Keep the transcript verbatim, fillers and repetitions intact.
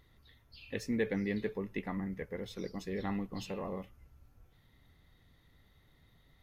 Es independiente políticamente, pero se le considera muy conservador.